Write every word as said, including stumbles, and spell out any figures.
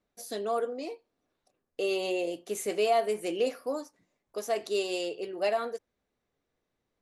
enorme eh, que se vea desde lejos, cosa que el lugar a donde